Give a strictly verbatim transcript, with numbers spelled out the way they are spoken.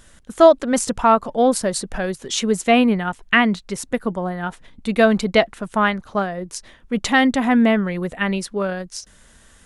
The thought that Mister Parker also supposed that she was vain enough and despicable enough to go into debt for fine clothes returned to her memory with Annie's words.